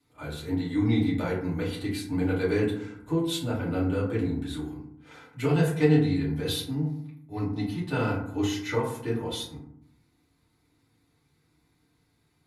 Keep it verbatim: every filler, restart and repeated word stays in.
als Ende Juni die beiden mächtigsten Männer der Welt kurz nacheinander Berlin besuchen. John F. Kennedy den Westen und Nikita Chruschtschow den Osten.